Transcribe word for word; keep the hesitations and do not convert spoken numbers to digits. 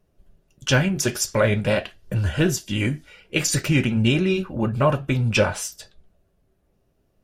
James explained that, in his view, executing Neely would not have been just.